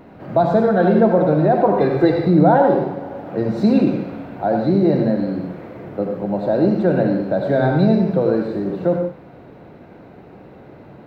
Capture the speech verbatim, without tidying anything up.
Va a ser una linda oportunidad porque el festival en sí, allí en el, como se ha dicho, en el estacionamiento de ese shopping,